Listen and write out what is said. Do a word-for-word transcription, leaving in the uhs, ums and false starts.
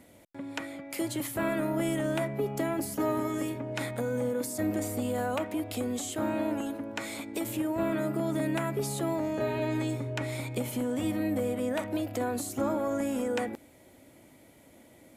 Could you find a way to let me down slowly? A little sympathy, I hope you can show me. If you wanna go, then I'll be so lonely. If you're leaving, baby, let me down slowly. Let me